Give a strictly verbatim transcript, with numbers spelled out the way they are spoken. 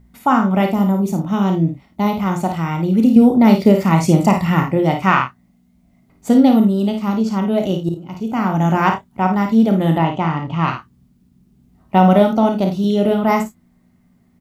ฟังรายการนาวีสัมพันธ์ได้ทางสถานีวิทยุในเครือข่ายเสียงจากทหารเรือค่ะซึ่งในวันนี้นะคะดิฉันเรือเอกหญิงอาทิตาวรรณรัตน์รับหน้าที่ดำเนินรายการค่ะเรามาเริ่มต้นกันที่เรื่องแรก